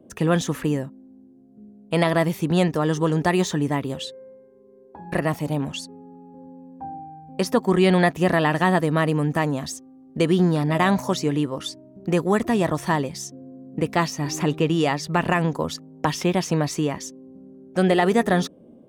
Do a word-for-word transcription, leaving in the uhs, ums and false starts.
que lo han sufrido. En agradecimiento a los voluntarios solidarios. Renaceremos. Esto ocurrió en una tierra alargada de mar y montañas, de viña, naranjos y olivos, de huerta y arrozales, de casas, alquerías, barrancos, paseras y masías, donde la vida transcurre